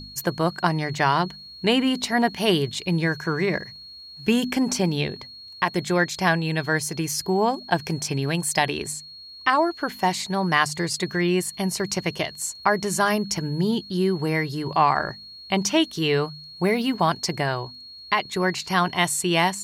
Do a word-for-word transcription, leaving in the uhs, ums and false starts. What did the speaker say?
the book on your job, maybe turn a page in your career. Be continued at the Georgetown University School of Continuing Studies. Our professional master's degrees and certificates are designed to meet you where you are and take you where you want to go. At Georgetown S C S,